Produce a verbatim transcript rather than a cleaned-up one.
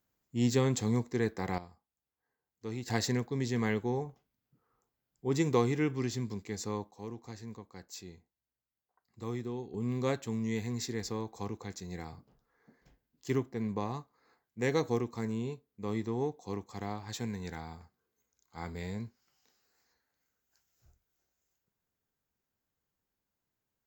이전 정욕들에 따라 너희 자신을 꾸미지 말고 오직 너희를 부르신 분께서 거룩하신 것 같이 너희도 온갖 종류의 행실에서 거룩할지니라. 기록된 바 내가 거룩하니 너희도 거룩하라 하셨느니라. 아멘.